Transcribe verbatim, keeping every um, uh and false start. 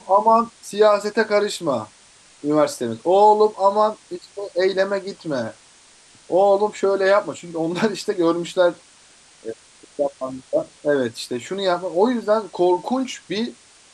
Aman siyasete karışma. Üniversitemiz. Oğlum aman işte eyleme gitme. Oğlum şöyle yapma. Çünkü onlar işte görmüşler e, yapmanda. Evet işte şunu yapma. O yüzden korkunç bir